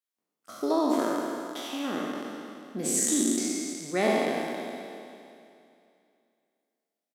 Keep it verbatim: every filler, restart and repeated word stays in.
clover, carrot, mesquite, red.